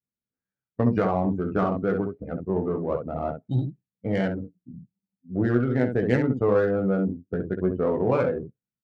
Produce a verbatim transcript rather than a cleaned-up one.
from John's or John's Edwards canceled or whatnot. Mm-hmm. And we were just going to take inventory and then basically throw it away.